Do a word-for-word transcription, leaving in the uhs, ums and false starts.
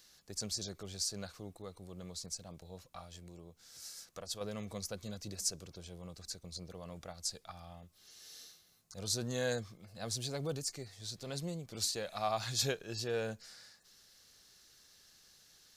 teď jsem si řekl, že si na chvilku jako od nemocnice dám pohov a že budu pracovat jenom konstantně na té desce, protože ono to chce koncentrovanou práci a rozhodně, já myslím, že tak bude vždycky, že se to nezmění prostě a že, že